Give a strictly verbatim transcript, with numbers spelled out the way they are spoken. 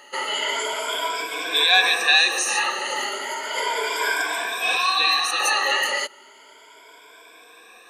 Do you have your tags?